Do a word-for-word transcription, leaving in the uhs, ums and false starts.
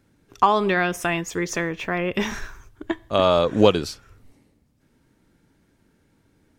All neuroscience research, right? uh, what is?